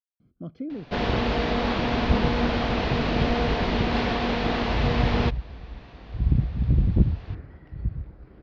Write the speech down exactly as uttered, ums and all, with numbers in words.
Martino.